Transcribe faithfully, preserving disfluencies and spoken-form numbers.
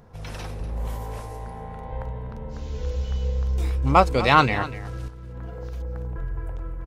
I'm about to go down there.